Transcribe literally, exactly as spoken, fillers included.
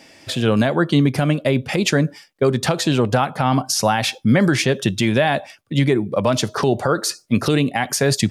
Digital Network and becoming a patron, go to tuxdigital.com slash membership to do that. But you get a bunch of cool perks, including access to